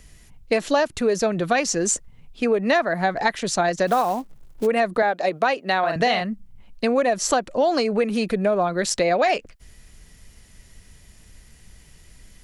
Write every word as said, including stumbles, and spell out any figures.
If left to his own devices, he would never have exercised at all, would have grabbed a bite now and then, and would have slept only when he could no longer stay awake.